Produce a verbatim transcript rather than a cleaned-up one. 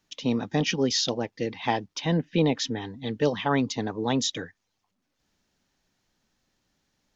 team eventually selected had ten Phoenix men and Bill Harrington of Leinster.